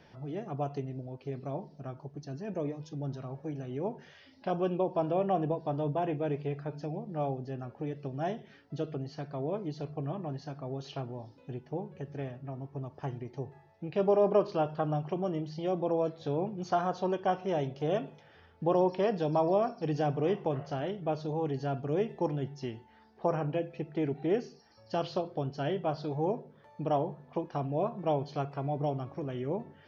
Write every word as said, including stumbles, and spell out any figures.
Huye abate ni mung okay bro ra ko pucha je bro yang chumon jara hoi layo kabon bo pando no ni bo pando bari bari ke khakchango no je nang create tongnai jotoni sakao isor phono no ni sakao srabo ritho ketre no no phono phai ritho inke boro bro chla thamnang khromo nimsio boro chu saha sole kafi ainke boro ke jomawo rijabroi ponchai basuho rijabroi kornoichi four hundred fifty rupees four hundred ponchai basuho bro khru thamo bro chla thamo bro nang khru layo